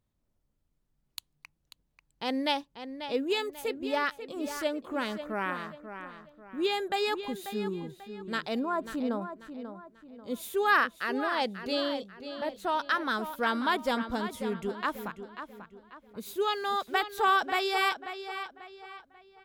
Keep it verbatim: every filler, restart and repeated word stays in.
Ene, ewiem tibia inhyɛ nkran kra. Wiem bɛyɛ kusu na eno akyi no. Nsu a ano ɛden bɛtɔ amanfra majampantudu afa. Nsuo no bɛtɔ bɛyɛ